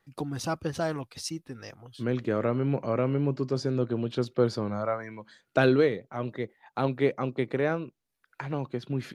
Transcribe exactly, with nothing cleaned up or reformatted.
y comenzar a pensar en lo que sí tenemos. Melqui, ahora mismo, ahora mismo tú estás haciendo que muchas personas ahora mismo, tal vez, aunque, aunque, aunque crean, ah no, que es muy,